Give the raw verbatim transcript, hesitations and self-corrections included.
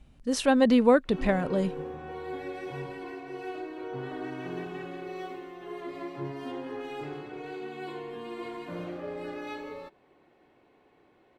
This remedy worked, apparently.